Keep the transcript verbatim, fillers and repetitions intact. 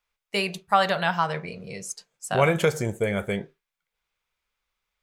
they probably don't know how they're being used. So one interesting thing, I think,